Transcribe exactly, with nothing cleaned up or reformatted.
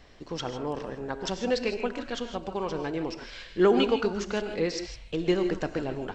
al honor, en acusaciones que en cualquier caso tampoco nos engañemos, lo único que buscan es el dedo que tape la luna.